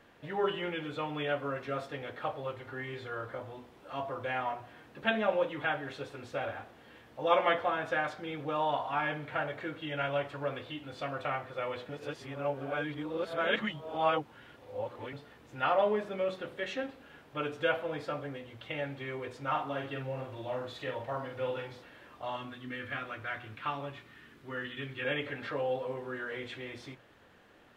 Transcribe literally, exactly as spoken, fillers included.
Your unit is only ever adjusting a couple of degrees or a couple up or down, depending on what you have your system set at. A lot of my clients ask me, well, I'm kind of kooky and I like to run the heat in the summertime because I always see, you know, the weather you listen to. It's not always the most efficient, but it's definitely something that you can do. It's not like in one of the large-scale apartment buildings um, that you may have had like back in college, where you didn't get any control over your H V A C.